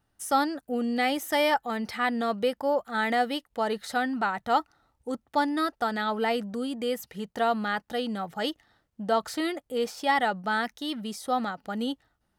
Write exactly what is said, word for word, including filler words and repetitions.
सन् उन्नाइस सय अन्ठानब्बेको आणविक परीक्षणबाट उत्पन्न तनाउलाई दुई देशभित्र मात्रै नभई दक्षिण एसिया र बाँकी विश्वमा पनि